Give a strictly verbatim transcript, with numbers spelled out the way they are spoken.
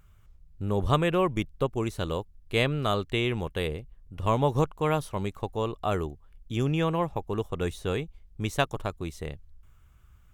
নোভামেডৰ বিত্ত পৰিচালক কেম নাল্টেইৰ মতে, ধৰ্মঘট কৰা শ্ৰমিকসকল আৰু ইউনিয়নৰ সকলো সদস্যই মিছা কথা কৈছে।